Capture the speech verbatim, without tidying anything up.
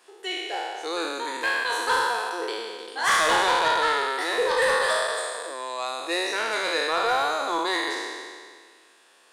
降ってきた。そうだね。電車の中でまだ飲めん。